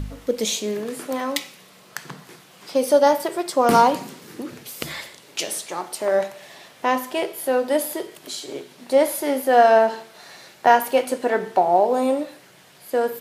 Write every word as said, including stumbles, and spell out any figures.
with the shoes now. Okay, so that's it for Toralei. Oops, just dropped her basket. So this this is a basket to put her ball in. So it's